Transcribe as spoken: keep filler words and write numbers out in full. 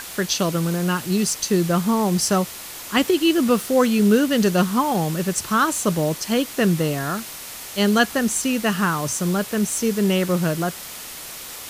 for children when they're not used to the home. So I think even before you move into the home, if it's possible, take them there and let them see the house and let them see the neighborhood. Let